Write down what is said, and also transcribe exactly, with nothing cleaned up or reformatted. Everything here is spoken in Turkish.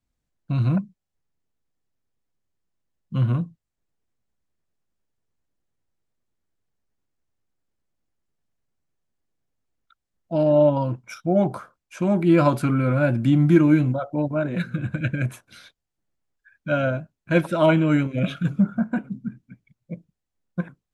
Hı hı. Hı hı. Aa, çok çok iyi hatırlıyorum. Evet, bin bir oyun bak o var ya. Evet. Ee, hepsi aynı oyunlar.